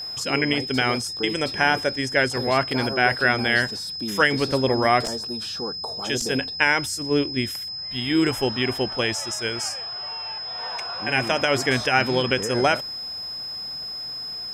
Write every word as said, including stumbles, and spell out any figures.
underneath the mounds. Even the path that these guys are walking in the background there, framed with the little rocks. Just an absolutely beautiful, beautiful place this is. And I thought that was going to dive a little bit to the left.